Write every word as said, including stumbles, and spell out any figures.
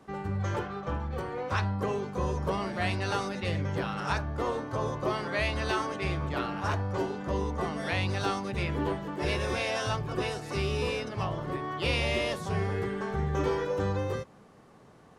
Hot cold, cold corn, bring along with Debbie John. Hot cold, cold corn, bring along with Debbie John. Hot cold, cold corn, bring along with Debbie John. Very well, Uncle Bill, see you in the morning. Yes, sir.